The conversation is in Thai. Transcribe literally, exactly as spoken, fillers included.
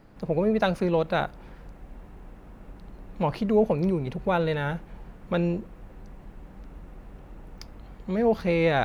แต่ผมก็ไม่มีตังค์ซื้อรถอ่ะหมอคิดดูว่าผมต้องอยู่อย่างนี้ทุกวันเลยนะมันไม่โอเคอ่ะ